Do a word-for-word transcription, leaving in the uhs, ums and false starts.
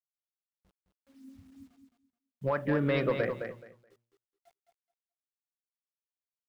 What do you make of it?